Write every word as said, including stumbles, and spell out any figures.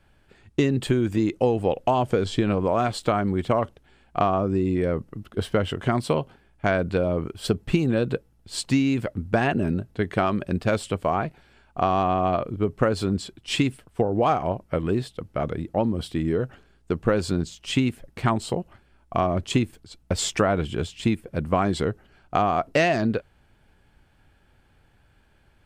into the Oval Office. You know, the last time we talked, uh, the uh, special counsel had uh, subpoenaed Steve Bannon to come and testify, uh, the president's chief, for a while, at least, about a, almost a year, the president's chief counsel, uh, chief strategist, chief advisor, uh, and